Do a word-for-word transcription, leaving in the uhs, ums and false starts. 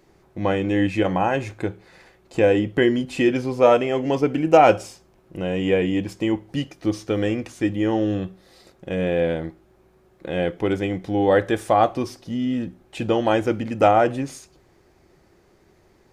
uma energia mágica que aí permite eles usarem algumas habilidades, né? E aí eles têm o Pictus também, que seriam, é, é, por exemplo, artefatos que te dão mais habilidades.